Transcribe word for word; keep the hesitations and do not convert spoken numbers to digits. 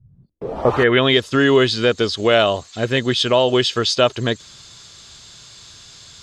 Okay, we only get three wishes at this well. I think we should all wish for stuff to make